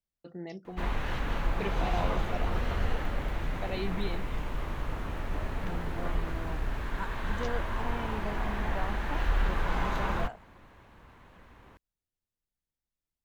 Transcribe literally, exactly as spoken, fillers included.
tener como preparado para, para ir bien. Bueno, ah, yo en, en mi trabajo, yo soy muy